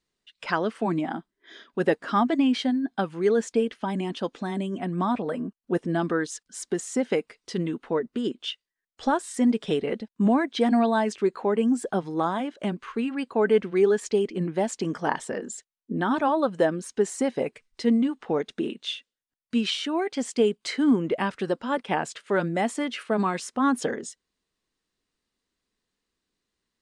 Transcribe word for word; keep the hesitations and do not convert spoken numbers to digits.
California, with a combination of real estate financial planning and modeling with numbers specific to Newport Beach, plus syndicated, more generalized recordings of live and pre-recorded real estate investing classes, not all of them specific to Newport Beach. Be sure to stay tuned after the podcast for a message from our sponsors.